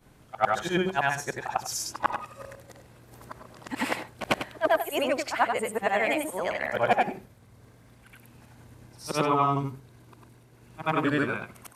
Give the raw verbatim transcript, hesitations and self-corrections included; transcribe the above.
Two basket paths. Let's see which class is better in Slither. Okay. So, um, how do we do that?